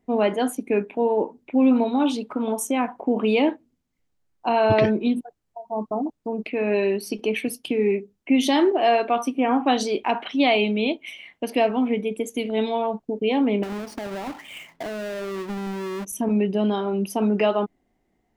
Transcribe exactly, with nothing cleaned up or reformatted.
on va dire, c'est que pour, pour le moment, j'ai commencé à courir Ok. euh, une fois de temps en temps. Donc, euh, c'est quelque chose que, que j'aime euh, particulièrement. Enfin, j'ai appris à aimer parce qu'avant, je détestais vraiment courir, mais maintenant, ça va. Euh, ça me donne un, ça me garde un